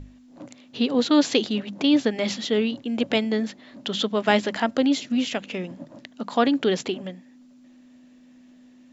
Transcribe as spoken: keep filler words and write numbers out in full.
He also said he retains the necessary independence to supervise the company's restructuring according to the statement